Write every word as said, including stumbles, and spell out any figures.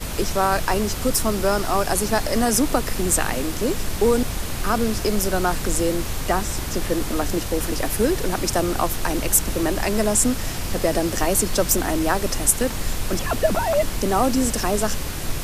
Ich war eigentlich kurz vorm Burnout, also ich war in einer Superkrise eigentlich und habe mich eben so danach gesehen, das zu finden, was mich beruflich erfüllt und habe mich dann auf ein Experiment eingelassen. Ich habe ja dann dreißig Jobs in einem Jahr getestet und ich habe dabei genau diese drei Sachen